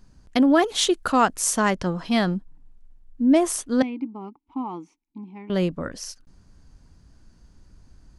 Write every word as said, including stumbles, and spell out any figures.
And when she caught sight of him, Miss Ladybug paused in her labors.